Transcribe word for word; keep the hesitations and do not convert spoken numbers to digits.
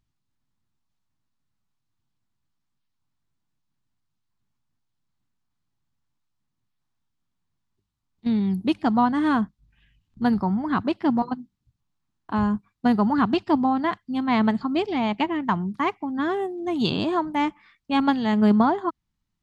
Ừ, biết carbon đó ha. Mình cũng muốn học biết carbon. Ờ, mình cũng muốn học biết carbon á, nhưng mà mình không biết là các cái động tác của nó nó dễ không ta. Nha, mình là người mới thôi.